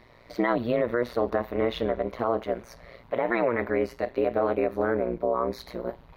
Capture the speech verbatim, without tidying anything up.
It's now a universal definition of intelligence, but everyone agrees that the ability of learning belongs to it.